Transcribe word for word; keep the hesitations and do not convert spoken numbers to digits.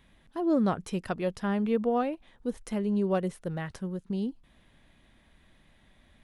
I will not take up your time, dear boy, with telling you what is the matter with me.